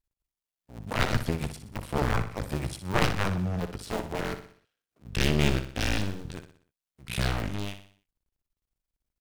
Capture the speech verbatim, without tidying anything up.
I think it's before, I think it's right now in one episode where Damien and Gary